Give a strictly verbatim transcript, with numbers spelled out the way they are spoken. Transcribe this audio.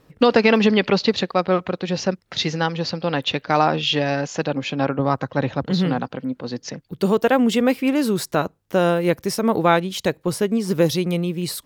No tak jenom, že mě prostě překvapil, protože jsem přiznám, že jsem to nečekala, že se Danuše Nerudová takhle rychle posune mm-hmm. na první pozici. U toho teda můžeme chvíli zůstat. Jak ty sama uvádíš, tak poslední zveřejněný výzkum